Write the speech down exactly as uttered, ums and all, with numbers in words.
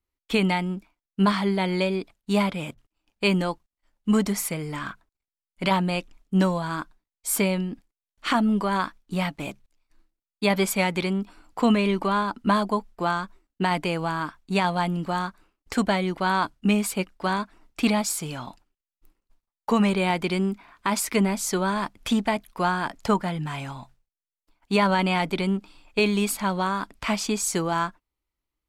게난, 마할랄렐, 야렛, 에녹, 무두셀라, 라멕, 노아, 셈, 함과 야벳. 야벳의 아들은 고멜과 마곡과 마대와 야완과 두발과 메색과 디라스요. 고멜의 아들은 아스그나스와 디밧과 도갈마요. 야완의 아들은 엘리사와 다시스와